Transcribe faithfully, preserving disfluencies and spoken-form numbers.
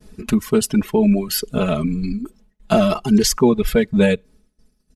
to first and foremost um, uh, underscore the fact that